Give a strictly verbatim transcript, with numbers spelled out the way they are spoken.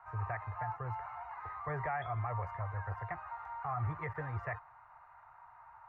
his attack and defense for his, for his guy. Um, my voice cut out there for a second. Um, he instantly sec